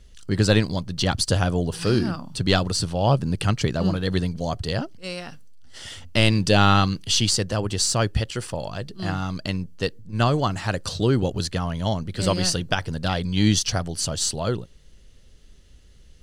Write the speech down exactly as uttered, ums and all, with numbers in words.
because they didn't want the Japs to have all the food wow. to be able to survive in the country. They mm. wanted everything wiped out. Yeah. And um, she said they were just so petrified mm. um, and that no one had a clue what was going on because yeah, obviously yeah. back in the day news travelled so slowly.